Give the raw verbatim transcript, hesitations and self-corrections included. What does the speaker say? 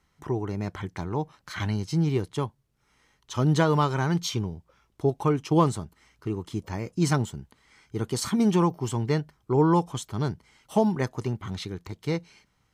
프로그램의 발달로 가능해진 일이었죠. 전자음악을 하는 진우, 보컬 조원선, 그리고 기타의 이상순, 이렇게 삼 인조로 구성된 롤러코스터는 홈 레코딩 방식을 택해